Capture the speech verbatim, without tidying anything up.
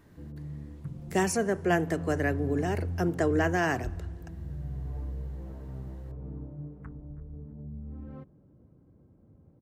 Casa de planta quadrangular amb teulada àrab.